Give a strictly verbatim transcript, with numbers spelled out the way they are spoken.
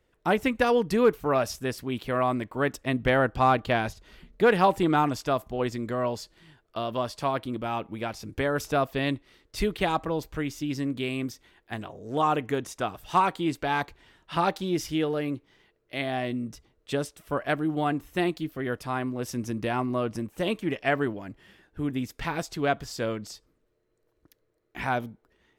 I think that will do it for us this week here on the Grit and Bear It podcast. Good, healthy amount of stuff, boys and girls, of us talking about. We got some Bear stuff in, two Capitals preseason games, and a lot of good stuff. Hockey is back. Hockey is healing. And just for everyone, thank you for your time, listens, and downloads. And thank you to everyone who these past two episodes have